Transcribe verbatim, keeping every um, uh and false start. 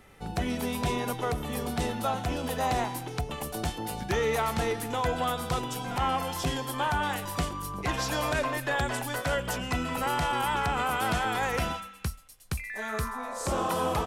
Breathing in a perfume in the humid air. Today I may be no one, but tomorrow she'll be mine. If she'll let me dance with her tonight. And we saw